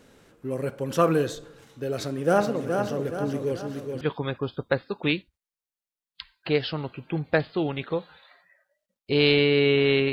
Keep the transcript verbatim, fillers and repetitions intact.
los responsables della sanità, los responsables públicos. Come questo pezzo qui, che sono tutto un pezzo unico e